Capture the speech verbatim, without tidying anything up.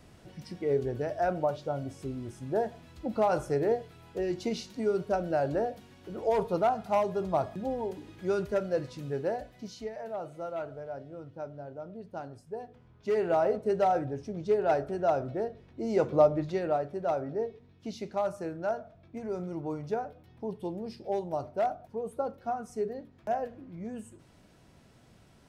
küçük evrede, en başlangıç seviyesinde bu kanseri e, çeşitli yöntemlerle ortadan kaldırmak. Bu yöntemler içinde de kişiye en az zarar veren yöntemlerden bir tanesi de cerrahi tedavidir. Çünkü cerrahi tedavide, iyi yapılan bir cerrahi tedaviyle kişi kanserinden bir ömür boyunca kurtulmuş olmakta. Prostat kanseri her yüz